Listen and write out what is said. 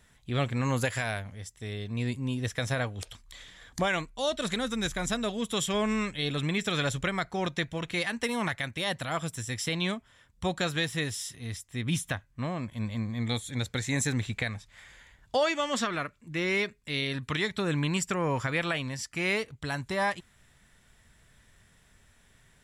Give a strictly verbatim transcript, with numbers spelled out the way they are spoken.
y bueno, que no nos deja este ni, ni descansar a gusto. Bueno, otros que no están descansando a gusto son eh, los ministros de la Suprema Corte, porque han tenido una cantidad de trabajo este sexenio pocas veces este, vista, ¿no? En, en, en, los, en las presidencias mexicanas. Hoy vamos a hablar del de, eh, proyecto del ministro Javier Lainez, que plantea